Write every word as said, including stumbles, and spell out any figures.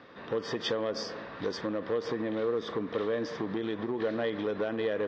Podsjećam vas da smo na posljednjem evropskom prvenstvu bili druga najgledanija